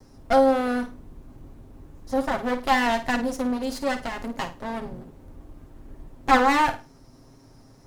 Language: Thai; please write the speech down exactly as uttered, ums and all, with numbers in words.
เออฉันขอโทษแกละกันที่ฉันไม่ได้เชื่อแกตั้งแต่ต้นแต่ว่า